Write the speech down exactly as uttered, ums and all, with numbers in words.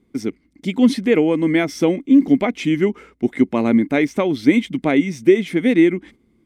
que considerou a nomeação incompatível porque o parlamentar está ausente do país desde fevereiro